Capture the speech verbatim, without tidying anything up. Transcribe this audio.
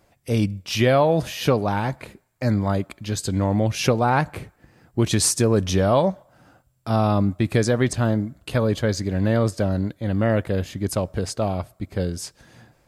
a gel shellac and like just a normal shellac, which is still a gel. Um, because every time Kelly tries to get her nails done in America, she gets all pissed off because